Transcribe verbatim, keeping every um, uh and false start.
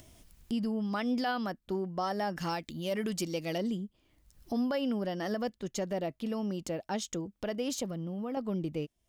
ಇದು ಮಂಡ್ಲಾ ಮತ್ತು ಬಾಲಾಘಾಟ್ ಎರಡು ಜಿಲ್ಲೆಗಳಲ್ಲಿ ಒಂಬೈನೂರ ನಲವತ್ತು ಚದರ ಕಿಲೋಮೀಟರ್ ಅಷ್ಟು ಪ್ರದೇಶವನ್ನು ಒಳಗೊಂಡಿದೆ.